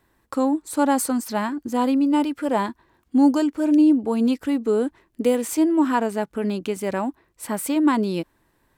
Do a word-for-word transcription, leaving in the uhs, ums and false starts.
खौ सरासनस्रा जारिमिनारिफोरा मुगलफोरनि बयनिख्रुइबो देरसिन महाराजाफोरनि गेजेराव सासे मानियो।